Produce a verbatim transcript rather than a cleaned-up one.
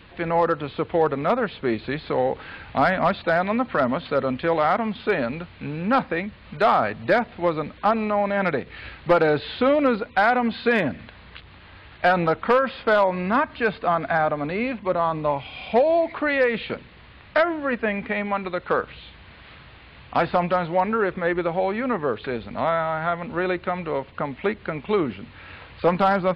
in order to support another species. So I, I stand on the premise that until Adam sinned, nothing died. Death was an unknown entity. But as soon as Adam sinned, and the curse fell not just on Adam and Eve, but on the whole creation, everything came under the curse. I sometimes wonder if maybe the whole universe isn't. I, I haven't really come to a complete conclusion. Sometimes I